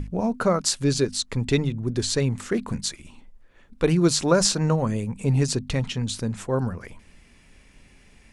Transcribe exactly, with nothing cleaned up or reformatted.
Walcott's visits continued with the same frequency, but he was less annoying in his attentions than formerly.